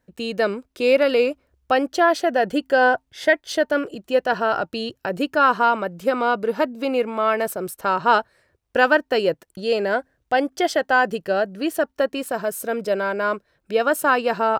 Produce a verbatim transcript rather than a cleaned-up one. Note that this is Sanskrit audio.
तीदं केरले पञ्चाशदधिक षट्शतं इत्यतः अपि अधिकाः मध्यम बृहद्विनिर्माण संस्थाः प्रवर्तयत्, येन पञ्चशताधिक द्विसप्ततिसहस्रं जनानां व्यवसायः